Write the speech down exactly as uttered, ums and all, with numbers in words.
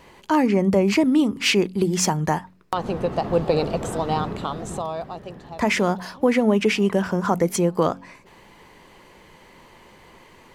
二人的任命是理想的。他说，我认为这是一个很好的结果。